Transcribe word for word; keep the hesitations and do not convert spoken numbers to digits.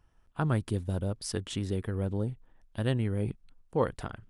"I might give that up," said Cheesacre readily, "at any rate, for a time."